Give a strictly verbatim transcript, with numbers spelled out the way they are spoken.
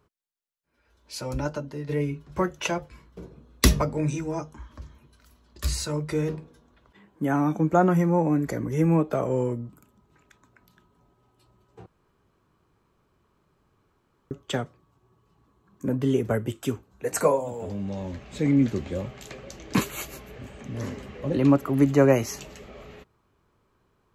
So natad today pork chop, bagong hiwa. It's so good. Yang akong plano himuon kay maghimo ta og pork chop na dili barbecue. Let's go. Sige nito kya. Limot ko video guys.